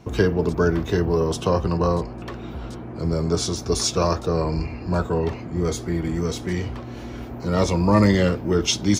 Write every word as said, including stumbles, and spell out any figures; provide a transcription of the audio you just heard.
cable, the braided cable that I was talking about. And then this is the stock um, micro U S B to U S B. And as I'm running it, which these